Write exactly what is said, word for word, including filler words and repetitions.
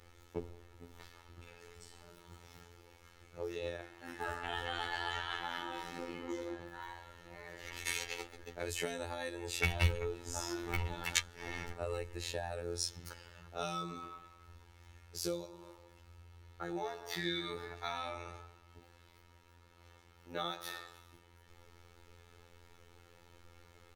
Oh yeah. I was trying to hide in the shadows. I like the shadows. Um, so I want to um, not